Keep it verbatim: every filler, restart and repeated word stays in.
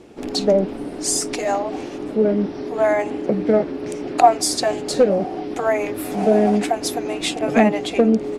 Brave. Skill. Learn. Learn. Abrupt. Constant. Chill. Brave. Burn. Transformation of energy.